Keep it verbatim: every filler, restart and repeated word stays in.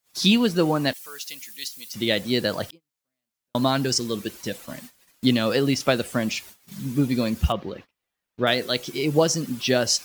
he was the one that first introduced me to the idea that like Belmondo's a little bit different, you know, at least by the French movie-going public, right? Like it wasn't just